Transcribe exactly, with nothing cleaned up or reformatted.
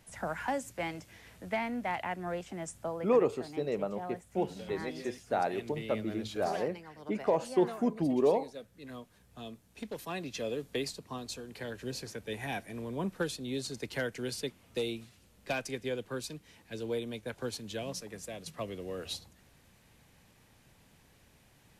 her husband, then that admiration is slowly Loro sostenevano che fosse necessario contabilizzare il costo futuro. Um, people find each other based upon certain characteristics that they have, and when one person uses the characteristic they got to get the other person as a way to make that person jealous, I guess that is probably the worst.